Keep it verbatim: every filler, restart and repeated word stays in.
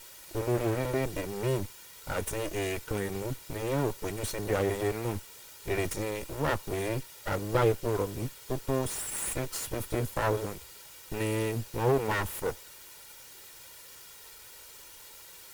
olórí orílẹ̀-èdè míì àti èèkàn ìlú ni yóò péjú síbi ayẹyẹ náà. Ìrètí wà pé àgbá epo rọ̀bì tó tó six fifty thousand ni wọ́n ó máa fọ̀